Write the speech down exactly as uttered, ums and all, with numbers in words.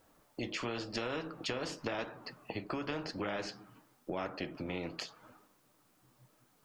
It was just that he couldn't grasp what it meant.